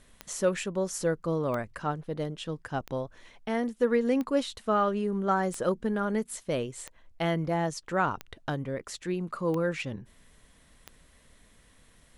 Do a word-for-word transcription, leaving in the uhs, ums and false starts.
sociable circle or a confidential couple, and the relinquished volume lies open on its face and as dropped under extreme coercion.